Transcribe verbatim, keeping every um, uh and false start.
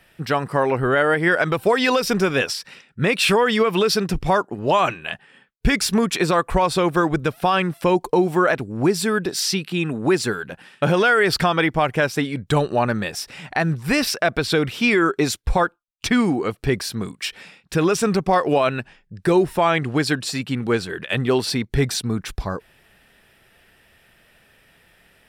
Giancarlo Herrera here, and before you listen to this, make sure you have listened to part one. Pig Smooch is our crossover with the fine folk over at Wizard Seeking Wizard, a hilarious comedy podcast that you don't want to miss. And this episode here is part two of Pig Smooch. To listen to part one, go find Wizard Seeking Wizard, and you'll see Pig Smooch part one.